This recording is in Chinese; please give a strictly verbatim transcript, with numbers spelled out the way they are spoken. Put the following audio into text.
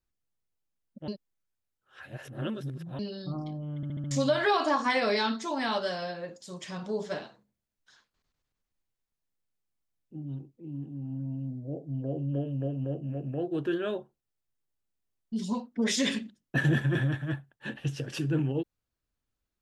嗯，除了肉，它还有一样重要的组成部分，嗯嗯嗯，蘑蘑蘑蘑蘑蘑蘑菇炖肉，不不是，小区的蘑菇